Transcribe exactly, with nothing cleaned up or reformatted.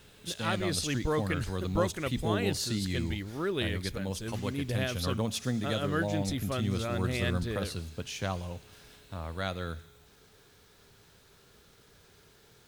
stand obviously on the street broken, corners where the broken most people will see you can be really and get the most public attention, or don't string together uh, long, continuous words that are impressive but shallow. Uh, rather,